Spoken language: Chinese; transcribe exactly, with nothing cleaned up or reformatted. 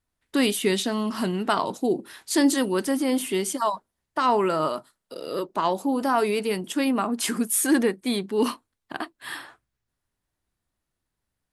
对学生很保护，甚至我这间学校到了呃保护到有一点吹毛求疵的地步。